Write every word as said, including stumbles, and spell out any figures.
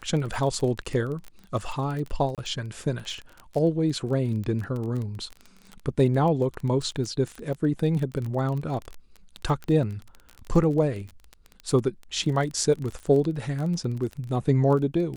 perfection of household care, of high polish and finish, always reigned in her rooms, but they now looked most as if everything had been wound up, tucked in, put away, so that she might sit with folded hands and with nothing more to do.